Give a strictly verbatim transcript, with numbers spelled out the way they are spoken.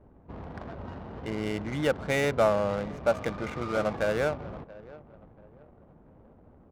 Et lui, après, ben, il se passe quelque chose à l'intérieur.